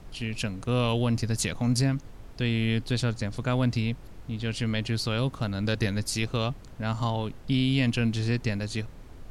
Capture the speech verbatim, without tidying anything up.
去整个问题的解空间。对于最小点覆盖问题，你就去枚举所有可能的点的集合，然后一一验证这些点的集合